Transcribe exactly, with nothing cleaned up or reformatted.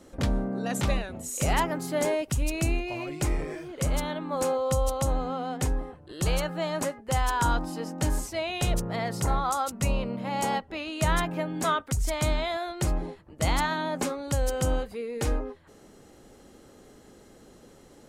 Let's dance. I can take it oh, yeah. anymore. Living without is the same as not being happy. I cannot pretend that I don't love you.